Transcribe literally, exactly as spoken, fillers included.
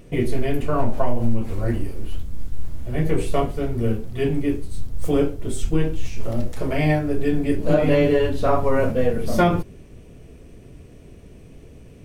It's an internal problem with the radios. I think there's something that didn't get flipped, a switch, a command that didn't get updated, software update or something. Some,